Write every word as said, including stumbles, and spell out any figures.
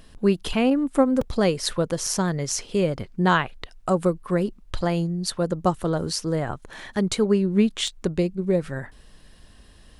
We came from the place where the sun is hid at night, over great plains where the buffaloes live, until we reached the big river.